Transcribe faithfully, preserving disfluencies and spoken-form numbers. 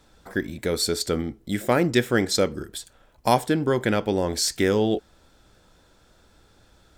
ecosystem, you find differing subgroups, often broken up along skill